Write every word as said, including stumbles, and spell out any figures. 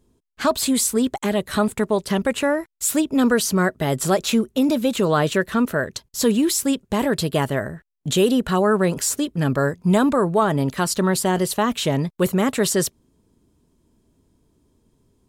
Helps you sleep at a comfortable temperature? Sleep Number Smart Beds let you individualize your comfort, so you sleep better together. J D Power ranks Sleep Number number one in customer satisfaction with mattresses